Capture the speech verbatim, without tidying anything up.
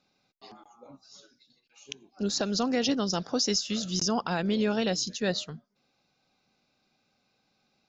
Nous sommes engagés dans un processus visant à améliorer la situation.